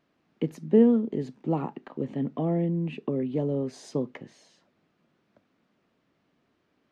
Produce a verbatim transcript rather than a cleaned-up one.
Its bill is black with an orange or yellow sulcus.